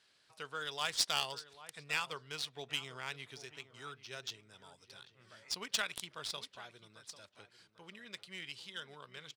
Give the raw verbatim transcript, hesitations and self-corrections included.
their very lifestyles, and now they're miserable being around you because they think you're judging them all the time. So we try to keep ourselves private on that stuff. But but when you're in the community here and we're a ministry,